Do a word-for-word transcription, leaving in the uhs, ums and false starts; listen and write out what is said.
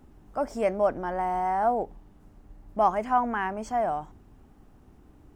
ก็เขียนบทมาแล้วบอกให้ท่องมาไม่ใช่หรอ